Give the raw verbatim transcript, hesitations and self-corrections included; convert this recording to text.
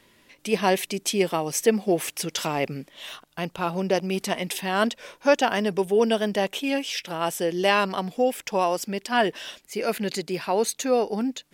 Die half, die Tiere aus dem Hof zu treiben. Ein paar hundert Meter entfernt hörte eine Bewohnerin der Kirchstraße Lärm am Hoftor aus Metall. Sie öffnete die Haustür und